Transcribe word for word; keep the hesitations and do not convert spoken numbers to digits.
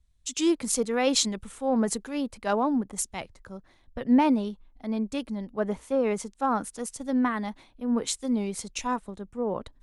Due consideration, the performers agreed to go on with the spectacle, but many and indignant were the theories advanced as to the manner in which the news had travelled abroad.